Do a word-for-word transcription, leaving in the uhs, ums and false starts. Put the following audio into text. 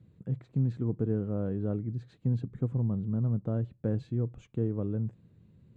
έχει ξεκινήσει λίγο περίεργα η Ζάλγκιρις, ξεκίνησε πιο φορμανισμένα, μετά έχει πέσει όπως και η Βαλένθια.